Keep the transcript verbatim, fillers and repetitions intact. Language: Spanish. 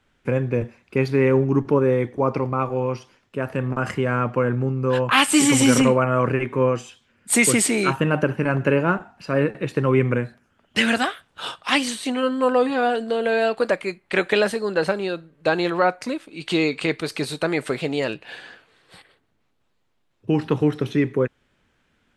diferente, que es de un grupo de cuatro magos que hacen magia por el mundo Ah, sí, y sí, como sí, que sí. roban a los ricos. Sí, sí, Pues sí. hacen la tercera entrega, sale este noviembre. ¿De verdad? Ay, eso sí, no, no lo había, no lo había dado cuenta, que creo que en la segunda salió Daniel Radcliffe y que, que pues que eso también fue genial. Justo, justo, sí, pues.